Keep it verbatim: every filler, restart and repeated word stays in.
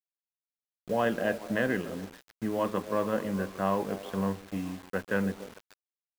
While at Maryland, he was a brother in the Tau Epsilon Phi fraternity.